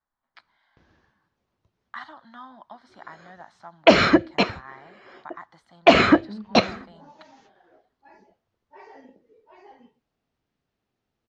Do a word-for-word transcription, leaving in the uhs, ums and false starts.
I don't know. Obviously, I know that some women can lie, but at the same time, I just always think